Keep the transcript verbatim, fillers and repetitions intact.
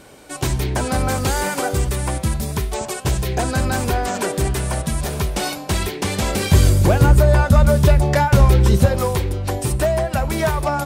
When I say I gotta check her out, she said no. Stay like we have a